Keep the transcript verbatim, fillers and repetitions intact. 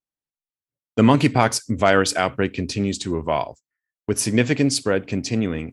The monkeypox virus outbreak continues to evolve, with significant spread continuing